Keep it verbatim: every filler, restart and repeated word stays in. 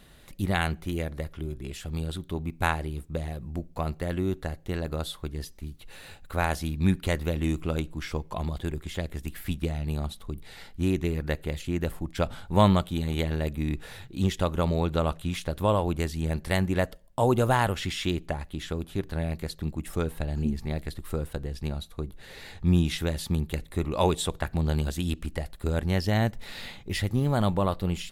iránti érdeklődés, ami az utóbbi pár évben bukkant elő, tehát tényleg az, hogy ezt így kvázi műkedvelők, laikusok, amatőrök is elkezdik figyelni azt, hogy jéde érdekes, jéde furcsa, vannak ilyen jellegű Instagram oldalak is, tehát valahogy ez ilyen trendi lett, ahogy a városi séták is, ahogy hirtelen elkezdtünk úgy fölfele nézni, elkezdtük fölfedezni azt, hogy mi is vesz minket körül, ahogy szokták mondani, az épített környezet, és hát nyilván a Balaton is